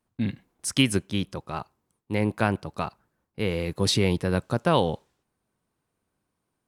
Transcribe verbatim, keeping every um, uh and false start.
うん、月々とか年間とか、えーご支援いただく方を